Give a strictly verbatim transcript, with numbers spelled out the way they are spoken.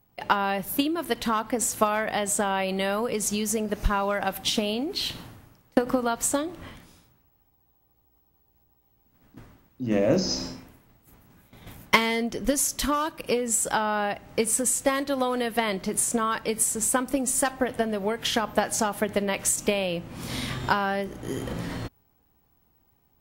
Uh, theme of the talk, as far as I know, is using the power of change. Tulku Lobsang? Yes. And this talk is uh, it's a standalone event. It's not. It's something separate than the workshop that's offered the next day. Uh,